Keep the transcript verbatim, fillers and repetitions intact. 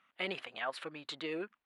Anything else for me to do?